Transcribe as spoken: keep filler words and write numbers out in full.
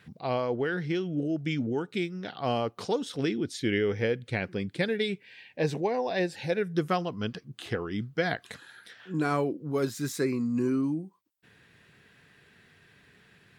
uh, where he will be working uh, closely with studio head Kathleen Kennedy, as well as head of development Carrie Beck. Now, was this a new